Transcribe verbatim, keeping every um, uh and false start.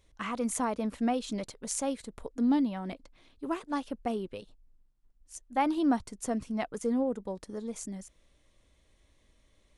I had inside information that it was safe to put the money on it. You act like a baby." Then he muttered something that was inaudible to the listeners.